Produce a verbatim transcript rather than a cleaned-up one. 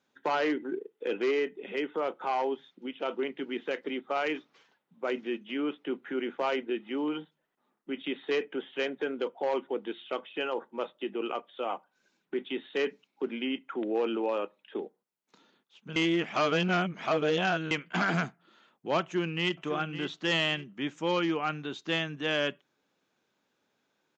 five red heifer cows which are going to be sacrificed by the Jews to purify the Jews, which is said to strengthen the call for destruction of Masjid al-Aqsa, which is said could lead to World War Two. What you need to understand before you understand that,